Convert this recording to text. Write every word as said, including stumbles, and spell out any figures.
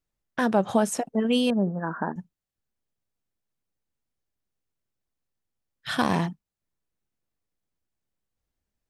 อ่าแบบ host family อะไรอย่างเงี้ยเหรอคะค่ะ